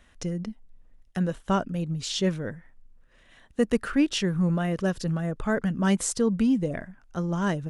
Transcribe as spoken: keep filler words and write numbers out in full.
did, and the thought made me shiver, that the creature whom I had left in my apartment might still be there, alive